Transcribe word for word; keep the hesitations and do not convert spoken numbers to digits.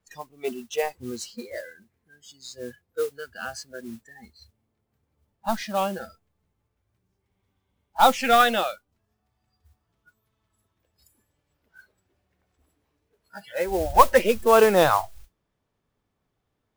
complimented Jack and was here. She's uh, building up to ask about his dates. How should I know? How should I know? Okay, well, what the heck do I do now?